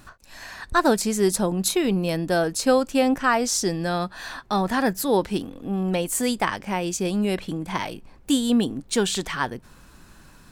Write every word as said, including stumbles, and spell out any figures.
阿斗其实从去年的秋天开始呢，哦，他的作品，嗯，每次一打开一些音乐平台，第一名就是他的。